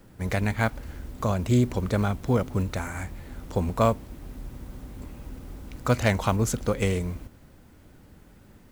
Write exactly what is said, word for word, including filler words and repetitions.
เหมือนกันนะครับก่อนที่ผมจะมาพูดกับคุณจ๋าผมก็ก็แทนความรู้สึกตัวเอง